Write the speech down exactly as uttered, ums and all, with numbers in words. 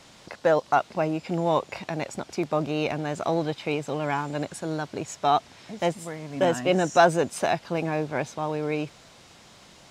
built up where you can walk and it's not too boggy, and there's older trees all around, and it's a lovely spot. It's there's really there's nice. been a buzzard circling over us while we were